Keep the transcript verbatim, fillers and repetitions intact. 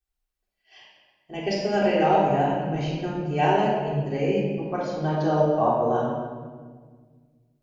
En aquesta darrera obra, imagina un diàleg entre ell i un personatge del poble.